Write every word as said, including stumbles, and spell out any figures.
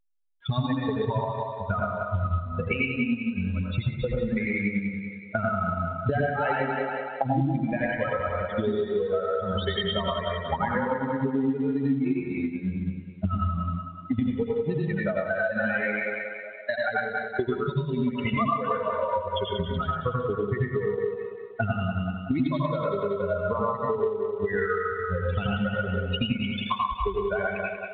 comic book about um, the eighties and what takes place in the eighties. Um, that I, I'm looking back to our high school conversations about like why are we living in the eighties and um, you know, what's missing about that. And I, I, there were a couple things that came up where I was just in my personal picture. Um, we talked about it with uh, Rock, where the time travel of the teenage pop goes back.